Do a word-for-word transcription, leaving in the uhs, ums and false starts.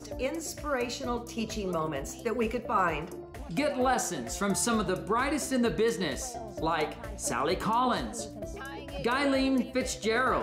inspirational teaching moments that we could find. Get lessons from some of the brightest in the business, like Sally Collins, Guyleen Fitzgerald,